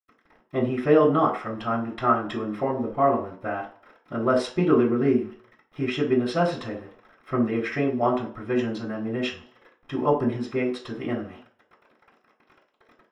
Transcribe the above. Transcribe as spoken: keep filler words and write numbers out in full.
And he failed not from time to time to inform the Parliament that, unless speedily relieved, he should be necessitated, from the extreme want of provisions and ammunition, to open his gates to the enemy.